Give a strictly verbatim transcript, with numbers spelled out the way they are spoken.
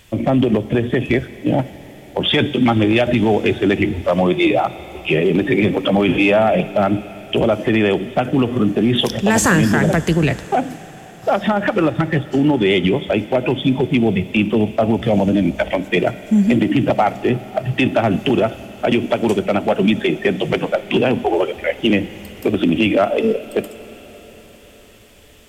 avanzando en los tres ejes, ¿ya? Por cierto, el más mediático es el eje contra movilidad, que en ese eje contra movilidad están toda la serie de obstáculos fronterizos. Que la zanja en particular. La zanja, pero la zanja es uno de ellos. Hay cuatro o cinco tipos distintos de obstáculos que vamos a tener en esta frontera, uh-huh. en distintas partes, a distintas alturas. Hay obstáculos que están a cuatro mil seiscientos metros de altura, un poco para que se imagine lo que significa eh,